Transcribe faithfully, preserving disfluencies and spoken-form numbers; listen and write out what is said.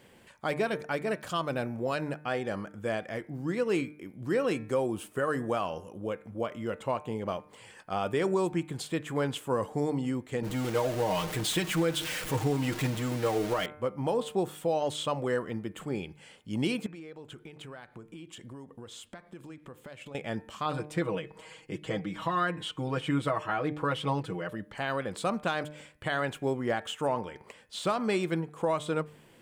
I got to I got to comment on one item that really really goes very well what what you're talking about. Uh, there will be constituents for whom you can do no wrong, constituents for whom you can do no right, but most will fall somewhere in between. You need to be able to interact with each group respectively, professionally, and positively. It can be hard. School issues are highly personal to every parent, and sometimes parents will react strongly. Some may even cross an